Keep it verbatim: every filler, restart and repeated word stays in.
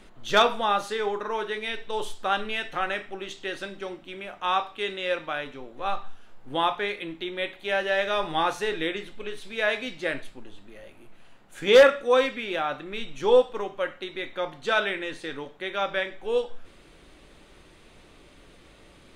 जब वहां से ऑर्डर हो जाएंगे तो स्थानीय थाने पुलिस स्टेशन चौकी में आपके नियर बाय जो होगा वहां पे इंटीमेट किया जाएगा। वहां से लेडीज पुलिस भी आएगी, जेंट्स पुलिस भी आएगी। फिर कोई भी आदमी जो प्रॉपर्टी पे कब्जा लेने से रोकेगा बैंक को,